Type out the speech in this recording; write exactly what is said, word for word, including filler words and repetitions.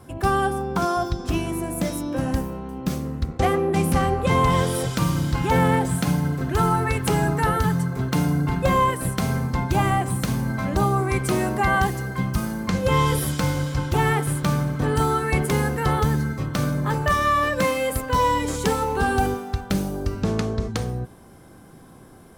Because of Jesus' birth. Then they sang, yes, yes, glory to God. Yes, yes, glory to God. Yes, yes, glory to God. A very special birth.